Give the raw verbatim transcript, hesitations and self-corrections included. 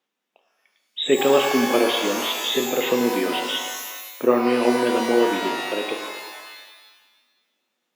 Sé que les comparacions sempre són odioses, però n'hi ha una de molt evident per aquest punt.